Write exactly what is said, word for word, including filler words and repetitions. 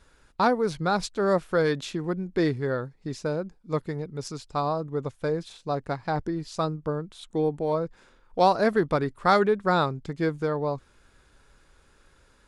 "I was master afraid she wouldn't be here," he said, looking at Missus Todd with a face like a happy, sunburnt schoolboy, while everybody crowded round to give their welcome.